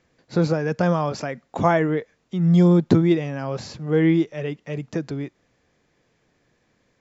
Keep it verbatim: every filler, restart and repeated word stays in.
so it's like that time I was like quite re~ new to it and I was very addic~ addicted to it